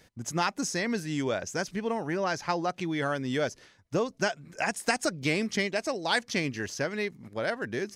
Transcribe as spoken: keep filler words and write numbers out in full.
It's not the same as the U S That's people don't realize how lucky we are in the U S Those that that's that's a game changer. That's a life changer. seventy whatever, dudes.